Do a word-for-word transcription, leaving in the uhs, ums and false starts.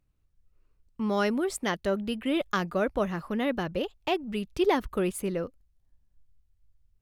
মই মোৰ স্নাতক ডিগ্ৰীৰ আগৰ পঢ়া শুনাৰ বাবে এক বৃত্তি লাভ কৰিছিলোঁ।